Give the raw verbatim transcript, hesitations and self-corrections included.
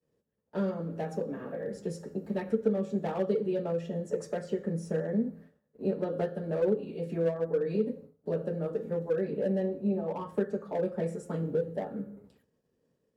Um, that's what matters. Just connect with the emotion, validate the emotions, express your concern. You know, let, let them know if you are worried. Let them know that you're worried, and then you know offer to call the crisis line with them.